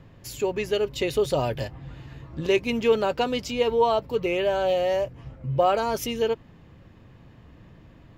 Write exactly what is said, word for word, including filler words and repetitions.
चौबीस अरब छः सौ साठ है, लेकिन जो नाकामिची है वो आपको दे रहा है बारह अस्सी अरब